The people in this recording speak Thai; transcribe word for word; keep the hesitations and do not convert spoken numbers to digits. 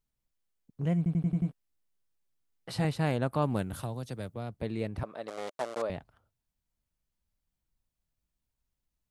เล่นใช่ใช่แล้วก็เหมือนเขาก็จะแบบว่าไปเรียนทำแอนิเมชันด้วยอ่ะ